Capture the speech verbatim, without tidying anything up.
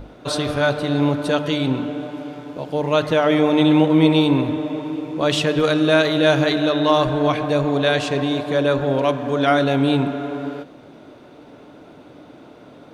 صفات المتقين وقرة أعين المؤمنين، وأشهد أن لا إله إلا الله وحده لا شريك له رب العالمين